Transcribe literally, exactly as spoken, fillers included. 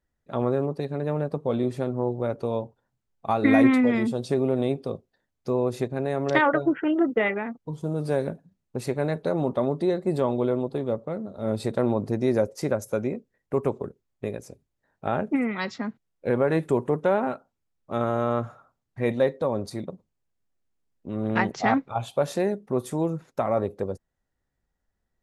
আমাদের মতো এখানে যেমন এত পলিউশন হোক বা এত আর হুম লাইট হুম হুম। পলিউশন সেগুলো নেই তো। তো সেখানে আমরা হ্যাঁ, একটা ওটা খুব সুন্দর জায়গা। খুব সুন্দর জায়গা। তো সেখানে একটা মোটামুটি আর কি জঙ্গলের মতোই ব্যাপার, আহ, সেটার মধ্যে দিয়ে যাচ্ছি রাস্তা দিয়ে টোটো করে, ঠিক আছে। আর হুম, আচ্ছা। এবার এই টোটোটা আহ হেডলাইটটা অন ছিল। উম আচ্ছা। আর আশপাশে প্রচুর তারা দেখতে পাচ্ছি।